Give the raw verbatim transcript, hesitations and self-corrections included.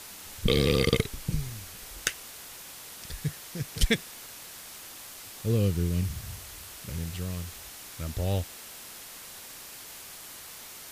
Hello, everyone. My name's Ron. And I'm Paul.